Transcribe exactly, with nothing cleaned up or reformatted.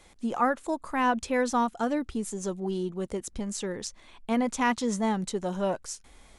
The artful crab tears off other pieces of weed with its pincers and attaches them to the hooks.